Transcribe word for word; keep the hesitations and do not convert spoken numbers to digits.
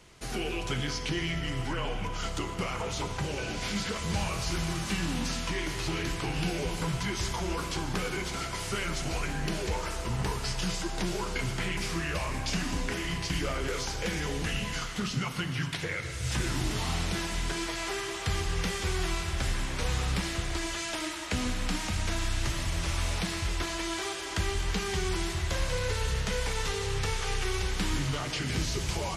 Full up in his gaming realm, the battles are bold. He's got mods and reviews, gameplay galore. From Discord to Reddit, fans wanting more. Merch to support and Patreon too. A G I S, A O E, there's nothing you can't do. Imagine his supply.